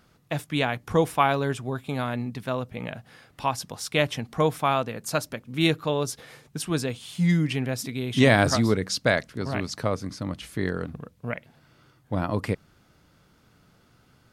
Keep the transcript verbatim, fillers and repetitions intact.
F B I profilers working on developing a possible sketch and profile. They had suspect vehicles. This was a huge investigation. Yeah, as you would expect, because right. it was causing so much fear. And... Right. Wow, okay.